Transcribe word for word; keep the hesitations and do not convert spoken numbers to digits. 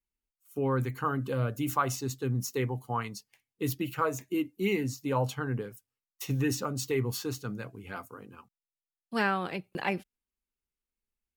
for the current uh, DeFi system and stablecoins is because it is the alternative to this unstable system that we have right now. Wow. I, I